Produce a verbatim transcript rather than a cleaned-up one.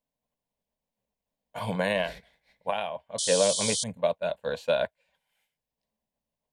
Oh man. Wow. Okay, let, let me think about that for a sec.